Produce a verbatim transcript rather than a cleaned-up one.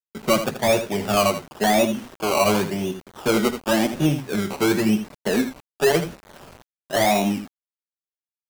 Across the park we have flags for all of the service branches, including Church Point. Um,